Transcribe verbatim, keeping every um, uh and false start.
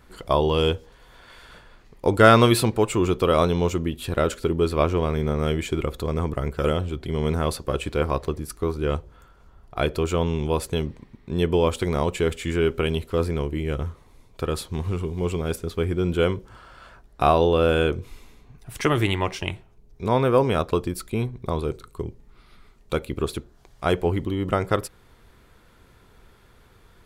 ale o Gajanovi som počul, že to reálne môže byť hráč, ktorý bude zvažovaný na najvyššie draftovaného brankára, že tým en há el sa páči tá jeho atletickosť a aj to, že on vlastne nebol až tak na očiach, čiže je pre nich kvázi nový a teraz môžu, môžu nájsť ten svoj hidden gem, ale... V čom je výnimočný? No on je veľmi atletický, naozaj taký, taký proste aj pohyblivý brankár.